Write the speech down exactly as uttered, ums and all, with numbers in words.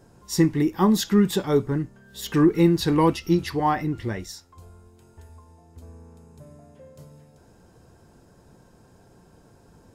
Simply unscrew to open, screw in to lodge each wire in place.